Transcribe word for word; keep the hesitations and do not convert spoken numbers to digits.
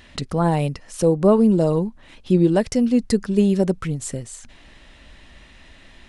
declined, so bowing low, he reluctantly took leave of the princess.